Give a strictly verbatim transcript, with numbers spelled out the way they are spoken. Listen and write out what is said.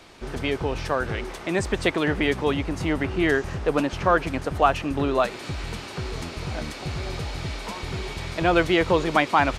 The vehicle is charging. In this particular vehicle, you can see over here that when it's charging, it's a flashing blue light. In other vehicles, you might find a